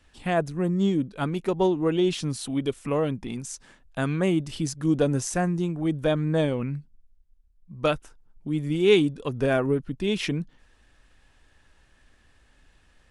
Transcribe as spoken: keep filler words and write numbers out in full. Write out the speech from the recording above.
had renewed amicable relations with the Florentines and made his good understanding with them known. But with the aid of their reputation,